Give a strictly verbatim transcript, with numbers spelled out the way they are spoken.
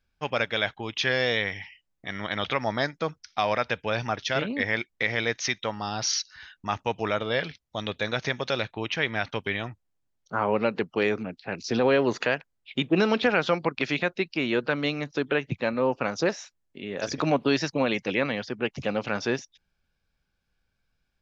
o para que la escuche en, en otro momento. Ahora te puedes marchar. Es Sí, el, es el éxito más, más popular de él. Cuando tengas tiempo te la escuchas y me das tu opinión. ahora te puedes marchar. Sí, la voy a buscar. Y tienes mucha razón, porque fíjate que yo también estoy practicando francés. Y así Sí. como tú dices con el italiano, yo estoy practicando francés.